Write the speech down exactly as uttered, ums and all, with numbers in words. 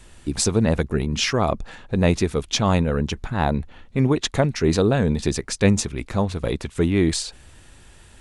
Leaves of an evergreen shrub, a native of China and Japan, in which countries alone it is extensively cultivated for use.